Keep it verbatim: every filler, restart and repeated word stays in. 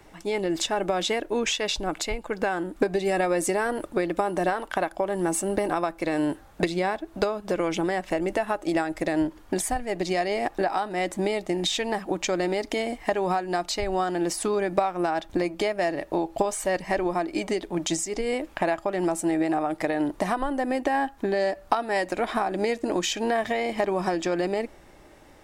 yên li çar bajêr û şeş navçeyên Kurdan bi biryara wezîran wê li van deran qereqolên mezin bên ava kirin. Biryar do di rojnameya fermî de hat îlan kirin. Li ser vê biryarê li Amed, Mêrdîn, Şirneh û Çolemêrgê her wiha li navçeyê wan li Sûr, Baxlar, li Gever û Qoser her wiha li Îdir û Cizîrê qereqolên mezinê wê navan kirin. Di heman demê de li Amed, Riha, li Mêrdîn û Şirnehê her wiha li Çolemêrg